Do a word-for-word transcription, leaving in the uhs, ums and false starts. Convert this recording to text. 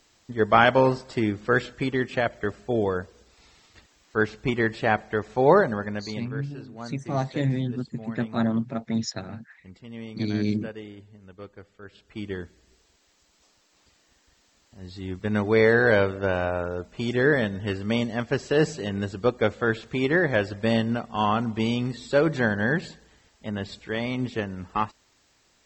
your Bibles to First Peter chapter four. First Peter chapter four, and we're going to be in verses one through six this morning, continuing in our study in the book of First Peter. As you've been aware of uh, Peter, and his main emphasis in this book of First Peter has been on being sojourners in a strange and hostile